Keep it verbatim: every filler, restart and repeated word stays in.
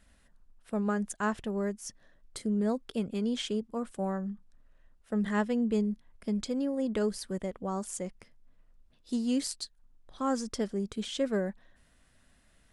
for months afterwards, to milk in any shape or form, from having been continually dosed with it while sick. He used positively to shiver